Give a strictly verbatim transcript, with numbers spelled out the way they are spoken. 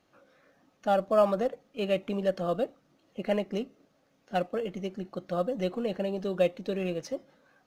তারপর আমাদের এই গাইডটি মিলাতে হবে, এখানে ক্লিক, তারপর এটিতে ক্লিক করতে হবে। দেখুন এখানে কিন্তু গাইডটি তৈরি হয়ে গেছে।